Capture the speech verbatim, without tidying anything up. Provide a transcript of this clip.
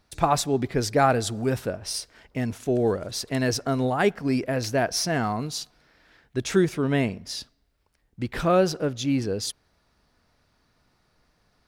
It's possible because God is with us and for us. And as unlikely as that sounds, the truth remains. Because of Jesus,